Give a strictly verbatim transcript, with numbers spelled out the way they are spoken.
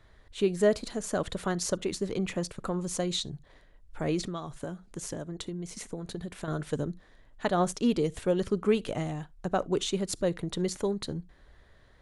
She exerted herself to find subjects of interest for conversation, praised Martha, the servant whom Missus Thornton had found for them, had asked Edith for a little Greek air about which she had spoken to Miss Thornton.